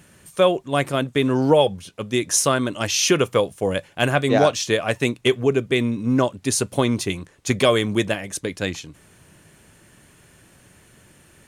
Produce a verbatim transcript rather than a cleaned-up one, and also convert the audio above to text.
felt like I'd been robbed of the excitement I should have felt for it. And having yeah. watched it, I think it would have been not disappointing to go in with that expectation.